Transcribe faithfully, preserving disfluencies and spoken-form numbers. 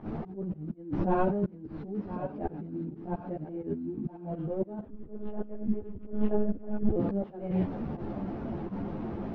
und in Sare, in Susa, in Sate del Moldova,